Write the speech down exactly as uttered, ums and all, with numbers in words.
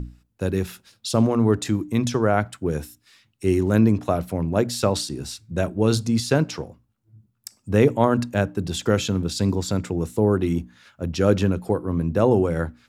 that if someone were to interact with a lending platform like Celsius that was decentral, they aren't at the discretion of a single central authority, a judge in a courtroom in Delaware,